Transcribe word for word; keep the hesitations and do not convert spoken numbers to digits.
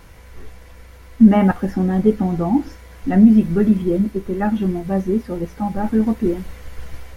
Même après son indépendance, la musique bolivienne était largement basée sur les standards européens.